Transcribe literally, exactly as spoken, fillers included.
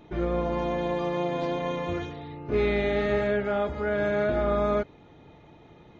Lord, hear our prayer.